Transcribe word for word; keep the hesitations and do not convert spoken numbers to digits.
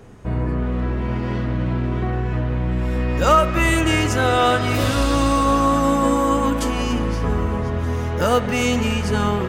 The Billy's on you, Jesus. The Billy's on